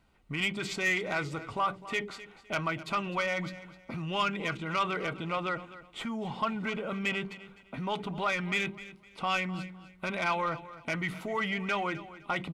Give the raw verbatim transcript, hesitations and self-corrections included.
Meaning to say, as the clock ticks and my tongue wags, one after another after another, two hundred a minute, multiply a minute times an hour, and before you know it, I can